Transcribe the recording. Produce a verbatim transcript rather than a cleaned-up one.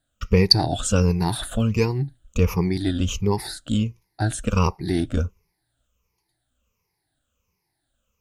später auch seinen Nachfolgern, der Familie Lichnowsky, als Grablege.